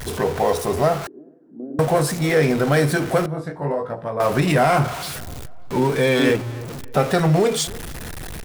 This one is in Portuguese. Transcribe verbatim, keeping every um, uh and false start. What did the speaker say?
as propostas lá. Não consegui ainda, mas eu, quando você coloca a palavra I A, está é, tendo muitos